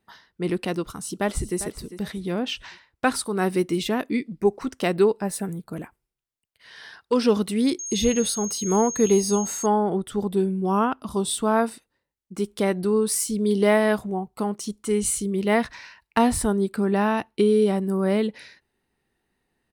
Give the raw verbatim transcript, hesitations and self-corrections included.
Mais le cadeau principal, c'était cette brioche, parce qu'on avait déjà eu beaucoup de cadeaux à Saint-Nicolas. Aujourd'hui, j'ai le sentiment que les enfants autour de moi reçoivent des cadeaux similaires ou en quantité similaire à Saint-Nicolas et à Noël.